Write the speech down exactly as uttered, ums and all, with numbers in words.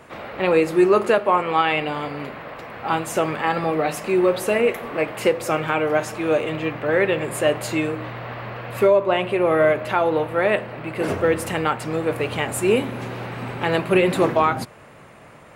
Anyways, we looked up online um, on some animal rescue website, like tips on how to rescue an injured bird, and it said to throw a blanket or a towel over it because birds tend not to move if they can't see, and then put it into a box.